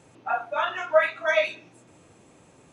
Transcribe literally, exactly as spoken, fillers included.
A thunderbreak craze.